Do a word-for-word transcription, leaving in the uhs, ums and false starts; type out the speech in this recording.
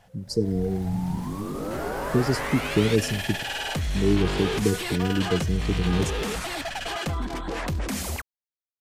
sei lá, coisas pequenas assim, tipo, meio, achei que bacana, desenho e tudo mais.